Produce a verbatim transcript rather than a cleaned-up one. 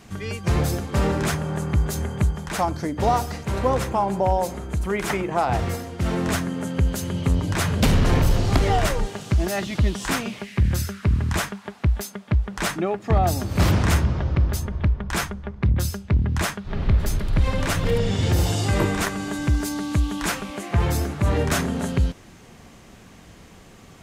feet. Concrete block, twelve pound ball, three feet high. And as you can see, no problem.